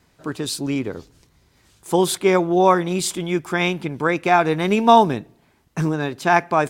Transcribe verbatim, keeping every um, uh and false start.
separatist leader. Full-scale war in eastern Ukraine can break out at any moment, and with an attack by